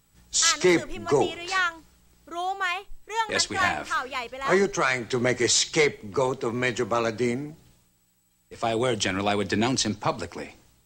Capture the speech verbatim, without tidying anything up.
Scapegoat. Yes, we have. Are you trying to make a scapegoat of Major Baladin? If I were, General, I would denounce him publicly.